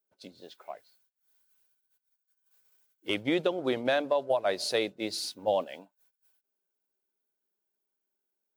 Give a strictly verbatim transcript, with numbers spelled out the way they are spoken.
Jesus Christ. If you don't remember what I said this morning,